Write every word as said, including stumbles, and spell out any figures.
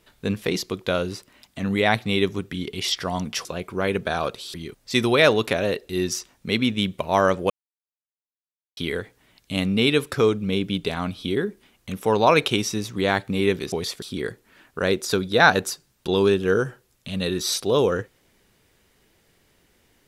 than Facebook does, and React Native would be a strong choice, like right about here. See, the way I look at it is maybe the bar of what here, and native code may be down here, and for a lot of cases, React Native is voice for here, right? So yeah, it's bloated and it is slower,